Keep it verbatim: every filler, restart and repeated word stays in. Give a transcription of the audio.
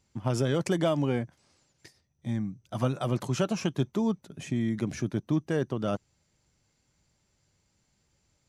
הזיות לגמרי. אבל, אבל תחושת השוטטות, שהיא גם שוטטות תודעת,